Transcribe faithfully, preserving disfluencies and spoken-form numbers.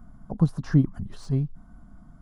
What was the treatment, you see?